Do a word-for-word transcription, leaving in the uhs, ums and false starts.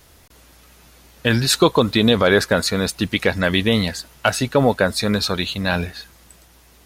El disco contiene varias canciones típicas navideñas, así como canciones originales.